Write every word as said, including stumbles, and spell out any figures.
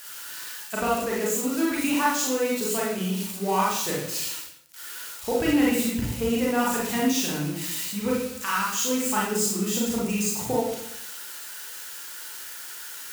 About The Biggest Loser, he actually, just like me, watched it, hoping that if you paid enough attention, you would actually find the solution from these, quote,